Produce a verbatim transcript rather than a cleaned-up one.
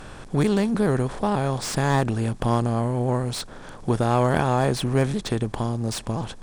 We lingered a while sadly upon our oars, with our eyes riveted upon the spot.